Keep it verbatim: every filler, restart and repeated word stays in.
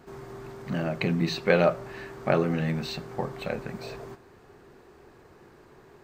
uh, can be sped up by eliminating the support side of things.